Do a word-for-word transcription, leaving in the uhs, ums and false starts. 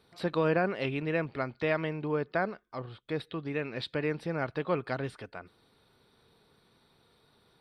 Hartzeko eran egin diren planteamenduetan aurkeztu diren esperientzien arteko elkarrizketan.